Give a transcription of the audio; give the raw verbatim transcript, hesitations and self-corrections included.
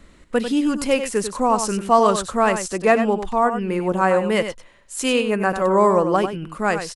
But he who takes his cross and follows Christ again will pardon me what I omit, seeing in that aurora lighten Christ.